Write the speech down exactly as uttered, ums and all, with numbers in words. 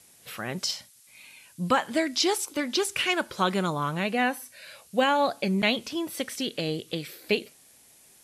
different, but they're just, they're just kind of plugging along, I guess. Well, in nineteen sixty-eight, a faithful